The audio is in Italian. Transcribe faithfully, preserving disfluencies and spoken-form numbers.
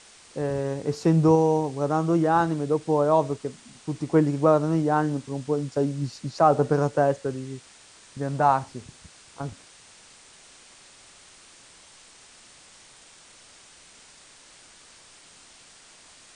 eh, essendo, guardando gli anime, dopo è ovvio che tutti quelli che guardano gli anime per un po' cioè, gli, gli salta per la testa di, di andarci. Anche...